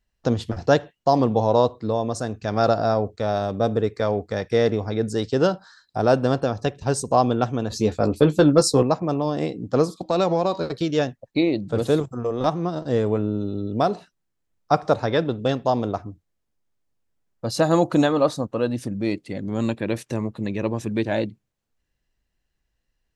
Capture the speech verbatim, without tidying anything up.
انت مش محتاج طعم البهارات اللي هو مثلا كمرقه وكبابريكا وككاري وحاجات زي كده، على قد ما انت محتاج تحس طعم اللحمه نفسها. فالفلفل بس واللحمه اللي هو ايه، انت لازم تحط عليها بهارات اكيد يعني. اكيد بس. فالفلفل واللحمه إيه، والملح اكتر حاجات بتبين طعم اللحمه. بس احنا ممكن نعمل اصلا الطريقه دي في البيت، يعني بما انك عرفتها ممكن نجربها في البيت عادي.